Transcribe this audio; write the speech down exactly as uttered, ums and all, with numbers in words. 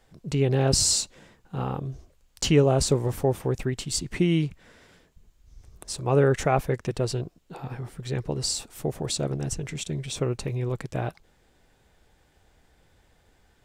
D N S, um, T L S over four forty-three T C P, some other traffic that doesn't, uh, for example, this four forty-seven, that's interesting, just sort of taking a look at that.